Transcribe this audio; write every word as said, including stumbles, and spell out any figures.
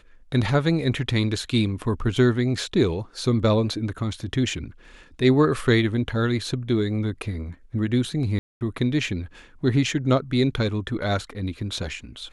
and having entertained a scheme for preserving still some balance in the constitution, they were afraid of entirely subduing the king and reducing him to a condition where he should not be entitled to ask any concessions.